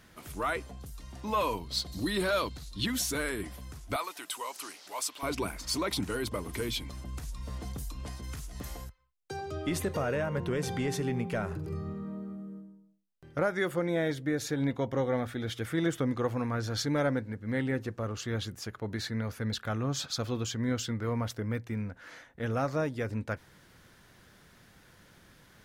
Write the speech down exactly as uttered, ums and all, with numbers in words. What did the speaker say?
Right? Lowe's, we help, you save. Valid through twelve three while supplies last. Selection varies by location. Είστε παρέα με το ες μπι ες Ελληνικά. Ραδιοφωνία ες μπι ες Ελληνικό πρόγραμμα, φίλες και φίλοι. Στο μικρόφωνο μαζί σας σήμερα με την επιμέλεια και παρουσίαση της εκπομπής είναι ο Θέμης Καλός. Σε αυτό το σημείο συνδεόμαστε με την Ελλάδα για την